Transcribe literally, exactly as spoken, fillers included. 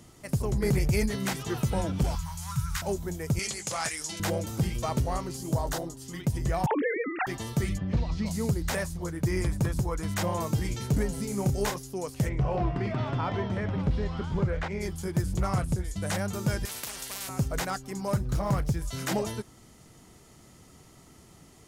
Had so many enemies before. Open to anybody who won't beef. I promise you I won't sleep till y'all six feet. G-Unit, that's what it is, that's what it's gonna be. Benzino order source can't hold me. I've been heaven sent to put an end to this nonsense. The handle of this, I knock him unconscious. Most of